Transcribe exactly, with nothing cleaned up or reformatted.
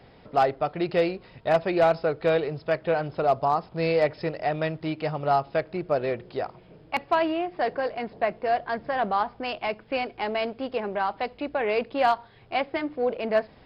Supply पकड़ी गई। FIR circle inspector Ansar Abbas ने एक्सिन एमएनटी के हमरा फैक्ट्री पर रेड किया। FIA circle inspector Ansar Abbas ने एक्सिन एमएनटी के हमरा फैक्ट्री पर रेड किया। SM food industry